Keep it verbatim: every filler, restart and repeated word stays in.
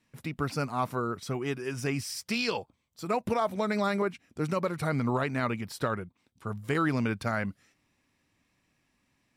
fifty percent offer, so it is a steal. So don't put off learning language. There's no better time than right now to get started. For a very limited time,